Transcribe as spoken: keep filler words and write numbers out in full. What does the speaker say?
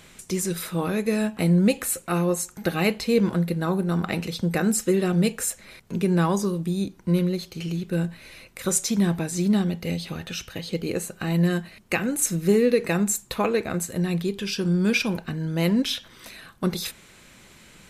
diese Folge ein Mix aus drei Themen und genau genommen eigentlich ein ganz wilder Mix, genauso wie nämlich die liebe Christina Basina, mit der ich heute spreche. Die ist eine ganz wilde, ganz tolle, ganz energetische Mischung an Mensch und ich